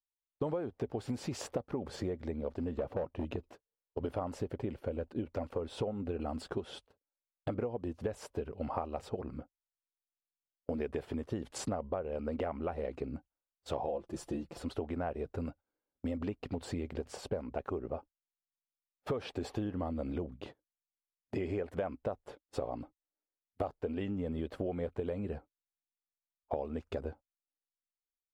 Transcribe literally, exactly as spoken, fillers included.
De var ute på sin sista provsegling av det nya fartyget och befann sig för tillfället utanför Sonderlands kust, en bra bit väster om Hallasholm. Hon är definitivt snabbare än den gamla hägen, sa Hal till Stig som stod i närheten med en blick mot seglets spända kurva. Förste styrmannen log. Det är helt väntat, sa han. Vattenlinjen är ju två meter längre. Hal nickade.